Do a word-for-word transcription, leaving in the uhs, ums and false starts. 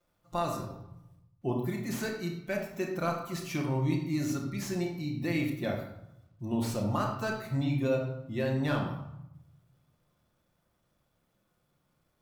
Пазел. Открити са и пет тетрадки с чернови и записани идеи в тях, но самата книга я няма.